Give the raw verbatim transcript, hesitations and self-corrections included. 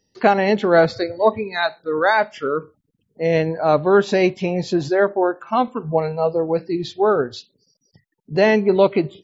It's kind of interesting looking at the rapture. In uh, verse eighteen, it says, therefore comfort one another with these words. Then you look at